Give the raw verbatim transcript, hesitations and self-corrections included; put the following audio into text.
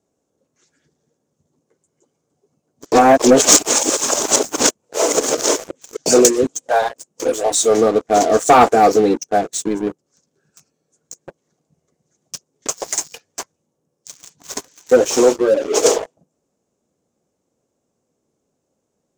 And an inch pack. There's also another pack, or five thousand inch pack, excuse me. Professional grade.